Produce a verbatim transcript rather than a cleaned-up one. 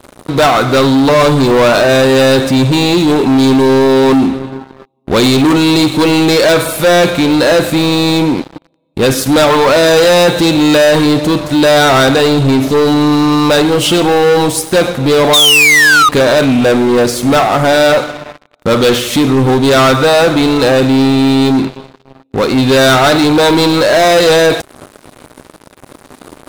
بعد الله وآياته يؤمنون ويل لكل أفاك أثيم يسمع آيات الله تتلى عليه ثم يصر مستكبرا كأن لم يسمعها فبشره بعذاب أليم وإذا علم من آيات